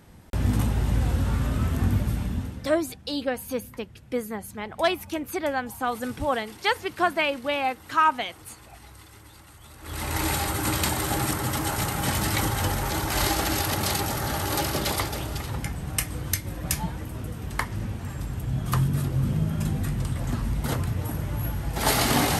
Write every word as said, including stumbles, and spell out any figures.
Those egotistic businessmen always consider themselves important just because they wear cravat.